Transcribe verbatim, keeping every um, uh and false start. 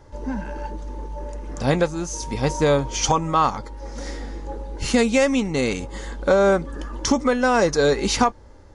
Nein, das ist, wie heißt der? Sean Mark. Ja, Jemine, äh, tut mir leid, äh, ich hab